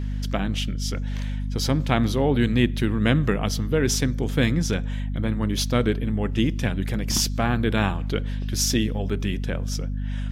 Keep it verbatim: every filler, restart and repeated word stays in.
expansions. Uh, so sometimes all you need to remember are some very simple things, uh, and then when you study it in more detail, you can expand it out uh, to see all the details. Uh.